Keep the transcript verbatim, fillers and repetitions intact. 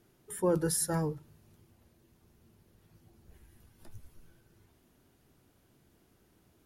Further south.